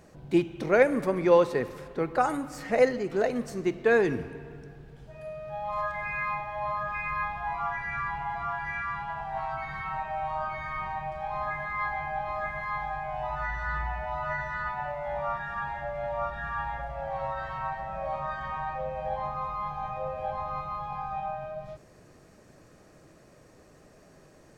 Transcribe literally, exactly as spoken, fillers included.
Die Träume vom Josef, durch ganz helle, glänzende Töne.